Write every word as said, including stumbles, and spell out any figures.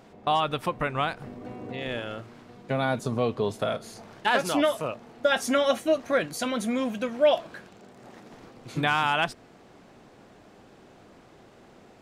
Oh, the footprint, right? Yeah. Gonna add some vocal stats. That's, that's not, not a foot. That's not a footprint. Someone's moved the rock. Nah, that's